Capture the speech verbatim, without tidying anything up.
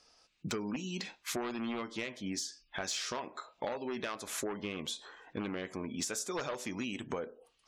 The lead for the New York Yankees has shrunk all the way down to four games in the American League East. That's still a healthy lead, but